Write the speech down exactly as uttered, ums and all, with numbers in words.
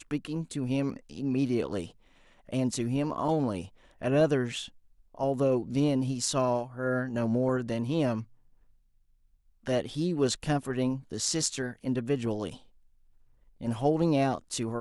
speaking to him immediately, and to him only. At others, although then he saw her no more than him, that he was comforting the sister individually, and holding out to her